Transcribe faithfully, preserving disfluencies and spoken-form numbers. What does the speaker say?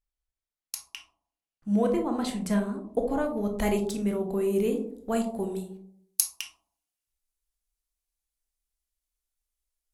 Mũthĩ wa Mashujaa ũkoragwo tarĩki mĩrongo ĩrĩ wa ikũmi.